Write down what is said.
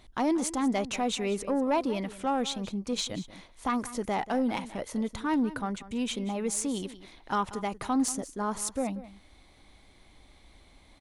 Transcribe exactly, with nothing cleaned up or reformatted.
I understand their treasury is already in a flourishing condition thanks to their own efforts and a timely contribution they received after their concert last spring.